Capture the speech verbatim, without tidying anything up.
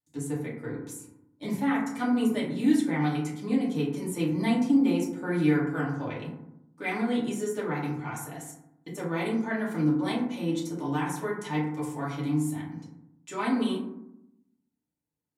specific groups. In fact, companies that use Grammarly to communicate can save nineteen days per year per employee. Grammarly eases the writing process. It's a writing partner from the blank page to the last word typed before hitting send. Join me